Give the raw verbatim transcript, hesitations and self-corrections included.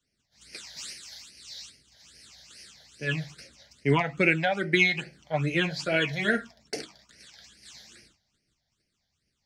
Then you want to put another bead on the inside here.